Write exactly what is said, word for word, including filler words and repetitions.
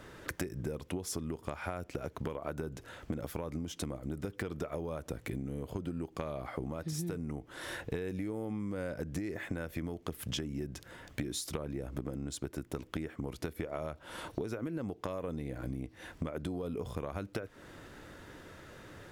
تقدر توصل لقاحات لأكبر عدد من أفراد المجتمع. نتذكر دعواتك إنه خذوا اللقاح وما تستنوا. اليوم قديه إحنا في موقف جيد بأستراليا بما أن نسبة التلقيح مرتفعة، وإذا عملنا مقارنة يعني مع دول أخرى، هل تعتقد